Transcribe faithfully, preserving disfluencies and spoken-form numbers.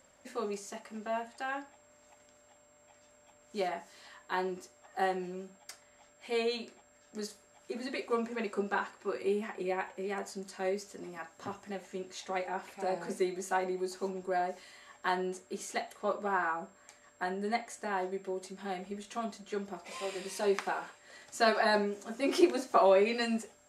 for his second birthday. Yeah, and um, he was he was a bit grumpy when he come back, but he he had, he had some toast and he had pop and everything straight after, because okay. he was saying he was hungry, and he slept quite well. And the next day we brought him home. He was trying to jump off the side of the sofa, so um, I think he was fine. And